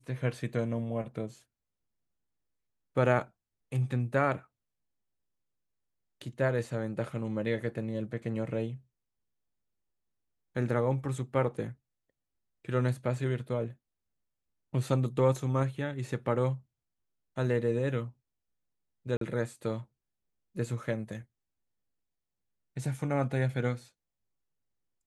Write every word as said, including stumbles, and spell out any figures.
este ejército de no muertos para intentar quitar esa ventaja numérica que tenía el pequeño rey. El dragón, por su parte, creó un espacio virtual, usando toda su magia y separó al heredero del resto de su gente. Esa fue una batalla feroz.